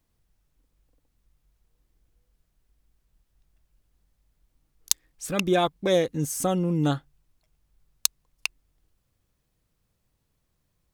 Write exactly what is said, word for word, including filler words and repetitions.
Sran bia kpɛ nsan nu na